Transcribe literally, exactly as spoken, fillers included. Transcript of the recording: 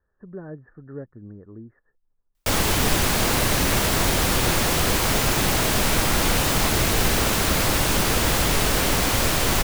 Obliged for directing me, at least.